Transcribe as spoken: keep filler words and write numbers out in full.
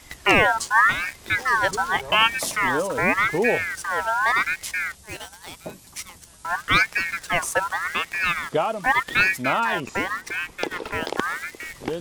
Really? Cool. Got him. Nice.